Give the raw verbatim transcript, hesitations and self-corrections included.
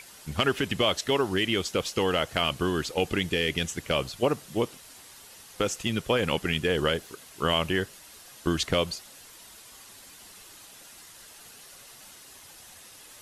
one hundred fifty bucks. Go to radio stuff store dot com. Brewers opening day against the Cubs. What a what best team to play on opening day, right? For, around here, Brewers Cubs.